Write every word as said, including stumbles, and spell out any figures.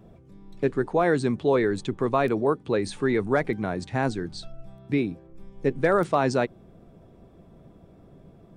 It requires employers to provide a workplace free of recognized hazards. B. It verifies I